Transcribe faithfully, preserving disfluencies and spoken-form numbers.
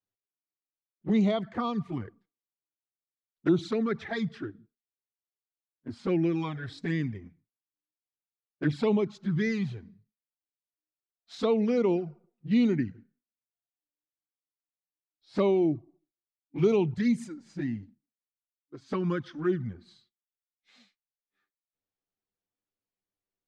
We have conflict. There's so much hatred and so little understanding. There's so much division, so little unity, so little decency, but so much rudeness.